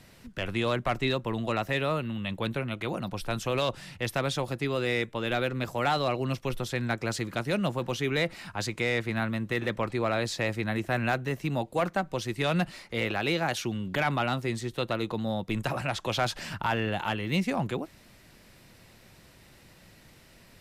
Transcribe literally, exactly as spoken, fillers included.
perdió el partido por un gol a cero en un encuentro en el que, bueno, pues tan solo estaba ese objetivo de poder haber mejorado algunos puestos en la clasificación, no fue posible, así que finalmente el Deportivo Alavés se finaliza en la decimocuarta posición. Eh, la Liga es un gran balance, insisto, tal y como pintaban las cosas al, al inicio, aunque bueno,